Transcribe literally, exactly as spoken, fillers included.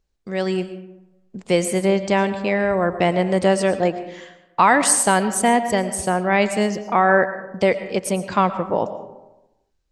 really visited down here or been in the desert, like our sunsets and sunrises are there, it's incomparable.